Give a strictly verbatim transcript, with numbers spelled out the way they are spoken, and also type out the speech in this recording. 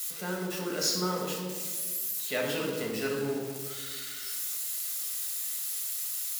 كان وشو الأسماء وشو كيف جربت يعني جربوا